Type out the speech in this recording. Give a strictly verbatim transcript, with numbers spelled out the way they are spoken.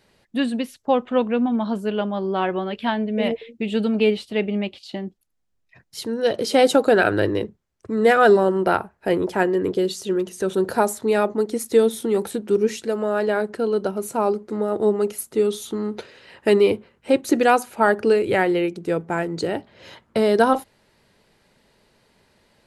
Düz bir spor programı mı hazırlamalılar bana kendimi, vücudumu geliştirebilmek için? Şimdi şey çok önemli hani ne alanda hani kendini geliştirmek istiyorsun? Kas mı yapmak istiyorsun yoksa duruşla mı alakalı daha sağlıklı mı olmak istiyorsun? Hani hepsi biraz farklı yerlere gidiyor bence. Ee, daha